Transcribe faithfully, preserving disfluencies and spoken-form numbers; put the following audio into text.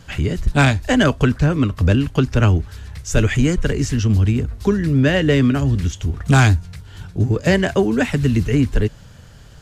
صلاحيات آه. أنا قلتها من قبل، قلت راهو صلاحيات رئيس الجمهورية كل ما لا يمنعه الدستور. نعم. وأنا أول واحد اللي دعيت